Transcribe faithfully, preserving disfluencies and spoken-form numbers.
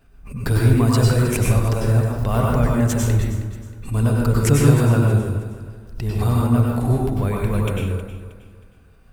घरी माझ्या काही जबाबदाऱ्या पार पाडण्यासाठी मला कर्ज घ्यावं लागलं तेव्हा मला खूप वाईट वाटलं.